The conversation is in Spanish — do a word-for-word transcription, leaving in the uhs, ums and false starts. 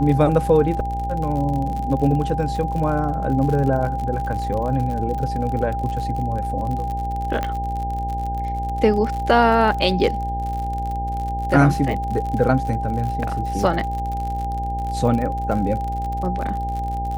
mis bandas favoritas, no, no pongo mucha atención como a, al nombre de, la, de las canciones ni a las letras, sino que las escucho así como de fondo. Claro. ¿Te gusta Angel? De ah, Rammstein. Sí, de, de Rammstein también, sí, ah, sí, sí. Sonne. Sonne también. Muy buena.